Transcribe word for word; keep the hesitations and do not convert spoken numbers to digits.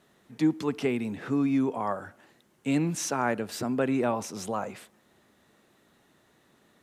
duplicating who you are inside of somebody else's life.